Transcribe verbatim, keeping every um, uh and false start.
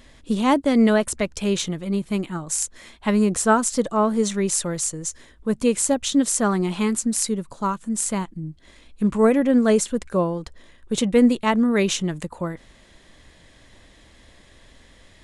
He had then no expectation of anything else, having exhausted all his resources, with the exception of selling a handsome suit of cloth and satin, embroidered and laced with gold, which had been the admiration of the court.